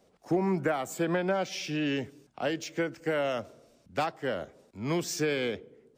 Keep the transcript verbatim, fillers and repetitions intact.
Cum de asemenea și aici cred că dacă nu se